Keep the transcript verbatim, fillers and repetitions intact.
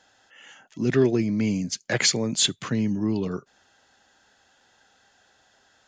Literally means excellent supreme ruler.